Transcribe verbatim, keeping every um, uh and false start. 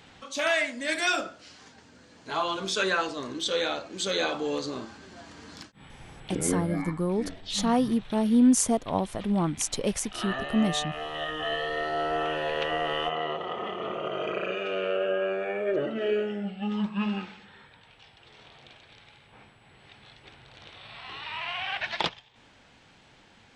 Chain, nigga. Now let me show y'all something. Let me show y'all. Let me show y'all boys something. At sight of the gold, Shai Ibrahim set off at once to execute the commission.